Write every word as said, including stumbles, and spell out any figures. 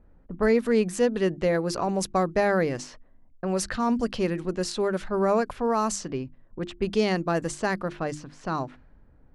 The bravery exhibited there was almost barbarous, and was complicated with a sort of heroic ferocity which began by the sacrifice of self.